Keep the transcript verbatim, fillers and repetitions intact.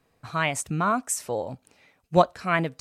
highest marks for, what kind of